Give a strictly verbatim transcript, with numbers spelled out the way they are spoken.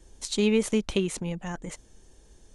mischievously teased me about this.